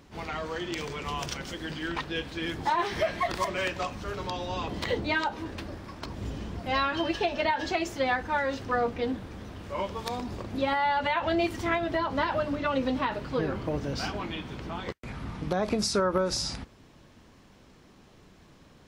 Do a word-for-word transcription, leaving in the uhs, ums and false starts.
When our radio went off, I figured yours did too. We're going to turn them all off. Yep. Yeah, we can't get out and chase today. Our car is broken. Both of them? Yeah, that one needs a timing belt, and that one we don't even have a clue. Here, hold this. That one needs a tire. Back in service.